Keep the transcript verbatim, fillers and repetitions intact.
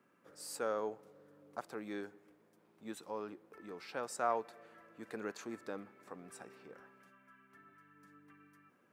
So after you use all your shells out, you can retrieve them from inside here.